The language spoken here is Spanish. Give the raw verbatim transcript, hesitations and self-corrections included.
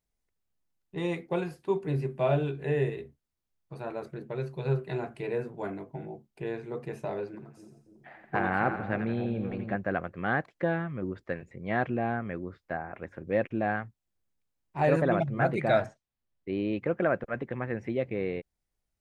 Eh, ¿cuál es tu principal, eh, o sea, las principales cosas en las que eres bueno? Como, ¿qué es lo que sabes más? Ah, pues a mí me encanta la matemática, me gusta enseñarla, me gusta resolverla. Ah, Creo eres que la bueno en matemática, matemáticas. sí, creo que la matemática es más sencilla que,